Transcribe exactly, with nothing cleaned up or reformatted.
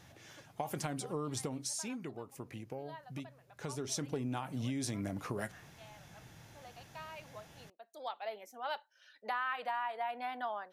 Oftentimes, herbs don't seem to work for people because they're simply not using them correctly. ประจวบอะไรอย่างเงี้ยฉันว่าแบบได้ได้ได้แน่นอน